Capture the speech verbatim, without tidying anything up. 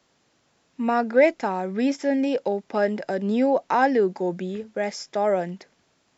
Margretta recently opened a new Alu Gobi restaurant.